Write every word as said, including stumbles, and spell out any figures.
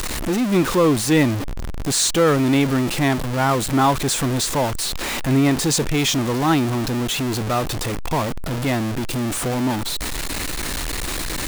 As evening closed in, the stir in the neighboring camp aroused Malchus from his thoughts, and the anticipation of the lion hunt in which he was about to take part again became foremost.